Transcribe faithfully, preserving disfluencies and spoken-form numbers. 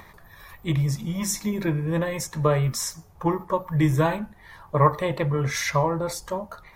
It is easily recognized by its bullpup design, rotatable shoulder stock,